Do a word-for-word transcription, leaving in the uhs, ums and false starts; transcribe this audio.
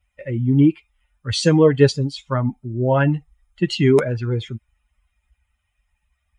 a unique or similar distance from one to two as there is from